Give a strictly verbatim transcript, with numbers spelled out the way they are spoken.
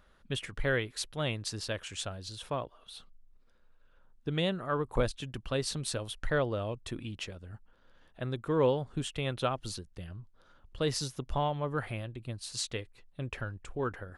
Mister Perry explains this exercise as follows. The men are requested to place themselves parallel to each other, and the girl, who stands opposite them, places the palm of her hand against the stick and turned toward her.